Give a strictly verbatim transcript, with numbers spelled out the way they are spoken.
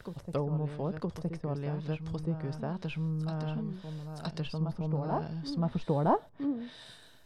at om å få et godt seksualliv på sykehuset ettersom, ettersom, ettersom, ettersom, som, som, som jeg forstår det. Mm.